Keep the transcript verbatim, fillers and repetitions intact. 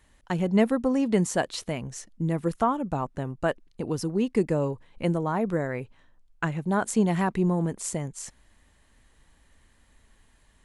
I had never believed in such things, never thought about them, but it was a week ago, in the library. I have not seen a happy moment since.